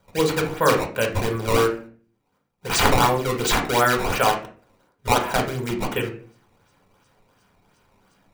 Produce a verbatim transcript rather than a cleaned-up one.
'Twas the first that Jim heard, the sound of the squire's shot, not having reached him.